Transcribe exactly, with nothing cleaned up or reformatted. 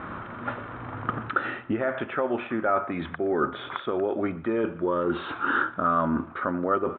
you have to troubleshoot out these boards. So what we did was, um, from where the